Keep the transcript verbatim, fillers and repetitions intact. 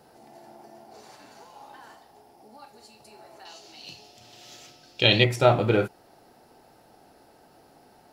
What would you do without me? Okay, next up, a bit of